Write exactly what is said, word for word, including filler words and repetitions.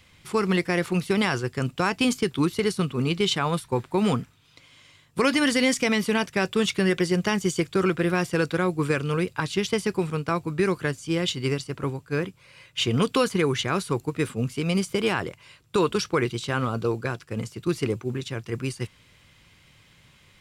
formele care funcționează când toate instituțiile sunt unite și au un scop comun. Volodymyr Zelensky a menționat că atunci când reprezentanții sectorului privat se alăturau guvernului, aceștia se confruntau cu birocrația și diverse provocări și nu toți reușeau să ocupe funcții ministeriale. Totuși, politicianul a adăugat că în instituțiile publice ar trebui să